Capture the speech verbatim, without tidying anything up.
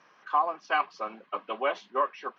Colin Sampson of the West Yorkshire